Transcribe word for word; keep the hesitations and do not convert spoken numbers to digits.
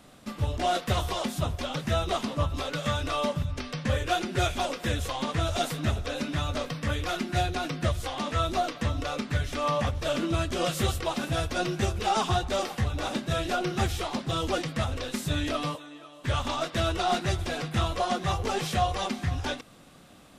اصبحنا بندقنا هدف ونهدي الشعب وجبه للسياف. جهادنا لجل الكرامه والشرف